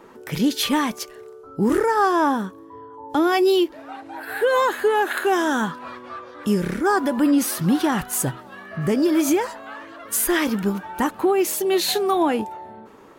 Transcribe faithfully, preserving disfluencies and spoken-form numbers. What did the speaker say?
кричать «Ура!», а они «Ха-ха-ха!». И рада бы не смеяться, да нельзя. Царь был такой смешной.